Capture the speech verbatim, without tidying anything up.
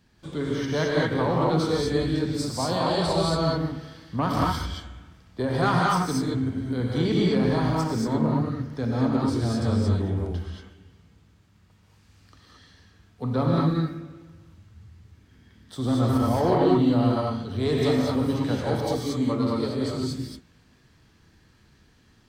Bestärkt der Glaube, dass er hier zwei Aussagen macht. Der Herr hat es gegeben, der Herr hat es genommen, der Name des Herrn sei gelobt. Und dann zu seiner Frau, die ja rät, seine Frömmigkeit aufzugeben, weil das ihr alles ist.